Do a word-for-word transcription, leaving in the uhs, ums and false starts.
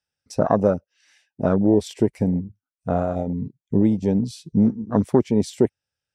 to other uh, war-stricken um, regions, unfortunately stricken